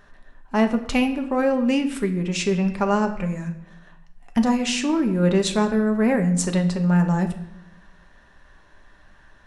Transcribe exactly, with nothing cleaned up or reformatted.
I have obtained the royal leave for you to shoot in Calabria, and I assure you it is rather a rare incident in my life.